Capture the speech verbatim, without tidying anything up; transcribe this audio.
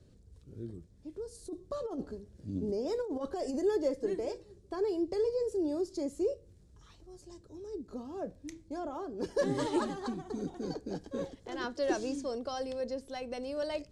It was super uncle. నేను ఒక ఇదిలో చేస్తుంటే తన ఇంటెలిజెన్స్ యూజ్ చేసి I was like, oh my God, you're on. And after Ravi's phone call, you were just like, then you were like,